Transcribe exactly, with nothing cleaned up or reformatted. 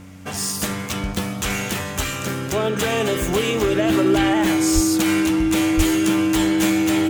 Wondering if we would ever last.